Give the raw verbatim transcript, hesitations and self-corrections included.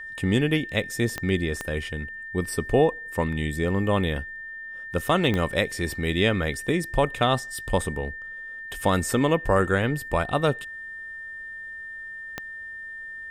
community access media station with support from New Zealand On Air. The funding of Access Media makes these podcasts possible. To find similar programs by other